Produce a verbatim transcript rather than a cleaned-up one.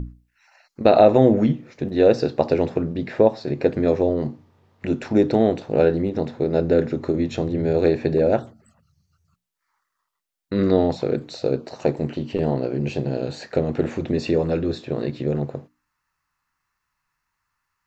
Bah avant oui, je te dirais, ça se partage entre le Big Four, c'est les quatre meilleurs joueurs de tous les temps, entre à la limite entre Nadal, Djokovic, Andy Murray et Federer. Non, ça va être, ça va être très compliqué, hein. On avait une géné- c'est comme un peu le foot Messi et Ronaldo si tu veux un équivalent quoi.